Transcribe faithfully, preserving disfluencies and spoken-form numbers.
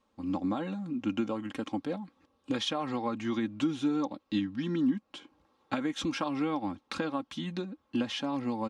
en normal de deux virgule quatre ampères. La charge aura duré deux heures et huit minutes. Avec son chargeur très rapide, la charge aura